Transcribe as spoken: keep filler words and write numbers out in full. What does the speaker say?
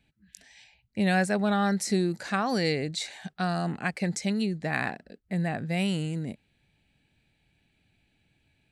You know, as I went on to college, um, I continued that in that vein.